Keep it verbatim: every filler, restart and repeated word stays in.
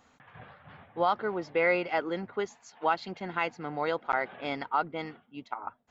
Walker was buried at Lindquist's Washington Heights Memorial Park in Ogden, Utah.